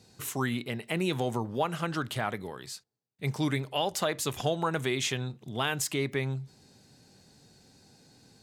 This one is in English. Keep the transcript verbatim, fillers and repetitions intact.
free in any of over one hundred categories, including all types of home renovation, landscaping,